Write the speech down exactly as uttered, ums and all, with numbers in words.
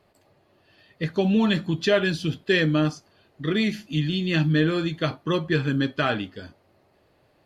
Es común escuchar en sus temas riffs y líneas melódicas propias de Metallica.